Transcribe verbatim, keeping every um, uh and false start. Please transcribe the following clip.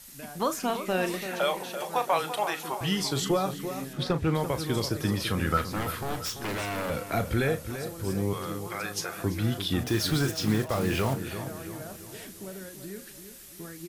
Bonsoir Paul. Alors, pourquoi parle-t-on des phobies ce soir? Tout simplement parce que dans cette émission du vingt-cinq, Stella appelait pour nous parler de sa phobie qui était sous-estimée par les gens.